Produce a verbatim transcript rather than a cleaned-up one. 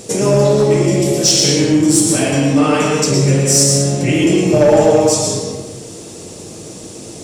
No need to choose when my ticket's been bought.